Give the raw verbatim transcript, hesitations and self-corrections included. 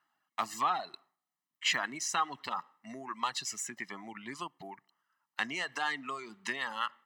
אבל כשאני שם אותה מול מנצ'סטר סיטי ומול ליברפול, אני עדיין לא יודע